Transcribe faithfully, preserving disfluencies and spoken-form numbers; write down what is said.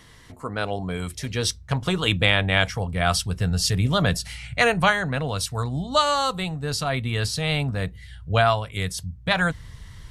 incremental move to just completely ban natural gas within the city limits. And environmentalists were loving this idea, saying that, well, it's better